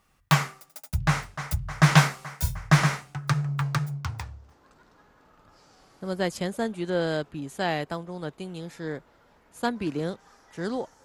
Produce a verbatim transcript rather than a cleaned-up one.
那么在前三局的比赛当中呢，丁宁是三比零直落。